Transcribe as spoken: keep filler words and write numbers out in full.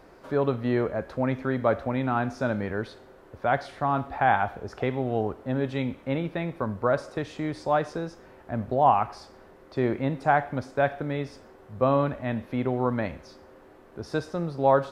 Field of view at twenty-three by twenty-nine centimeters. The Faxitron Path is capable of imaging anything from breast tissue slices and blocks to intact mastectomies, bone, and fetal remains. The system's large